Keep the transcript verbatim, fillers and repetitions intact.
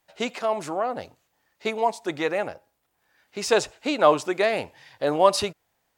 He comes running. He wants to get in it. He says he knows the game. And once he